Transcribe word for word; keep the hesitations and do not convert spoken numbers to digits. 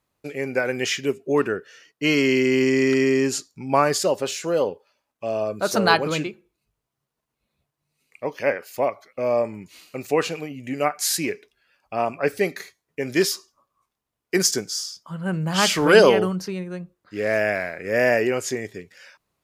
in that initiative order is myself, Ashrill. Um, That's so a nat twenty. You... Okay, fuck. Um, unfortunately, you do not see it. Um, I think in this instance, on a nat twenty, I don't see anything. Yeah, yeah, you don't see anything.